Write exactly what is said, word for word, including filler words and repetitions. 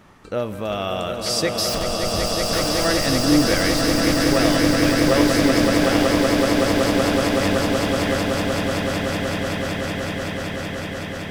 of uh, six corn and blueberries, twelve, twelve seasons.